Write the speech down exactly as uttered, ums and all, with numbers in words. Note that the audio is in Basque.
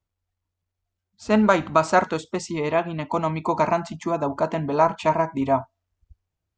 Zenbait basarto espezie eragin ekonomiko garrantzitsua daukaten belar txarrak dira.